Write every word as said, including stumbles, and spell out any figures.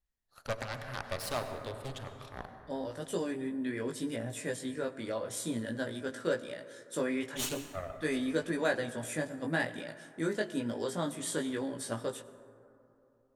和打卡的效果都非常好。哦，它作为旅旅游景点，它确实一个比较吸引人的一个特点，作为它一个是的，对一个对外的一种宣传和卖点。由于在顶楼上去设计游泳池和